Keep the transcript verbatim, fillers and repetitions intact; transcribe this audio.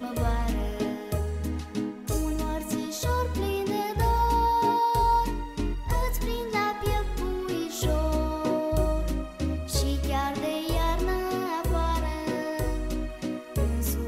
mă doare. Un mărțișor plin de dor îți prind la piept puișor și chiar de iarnă afară